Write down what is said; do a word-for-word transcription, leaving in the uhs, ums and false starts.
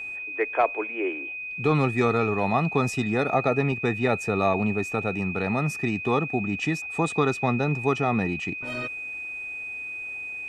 de capul ei. Domnul Viorel Roman, consilier, academic pe viață la Universitatea din Bremen, scriitor, publicist, fost corespondent Vocea Americii.